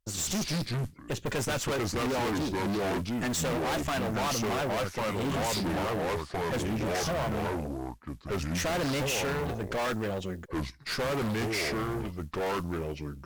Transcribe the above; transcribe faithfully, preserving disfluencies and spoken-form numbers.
It's because that's what we all do. And so I find a lot of my work as we become, as we try to make sure that the guardrails are good. Try to make sure that the guardrails are good.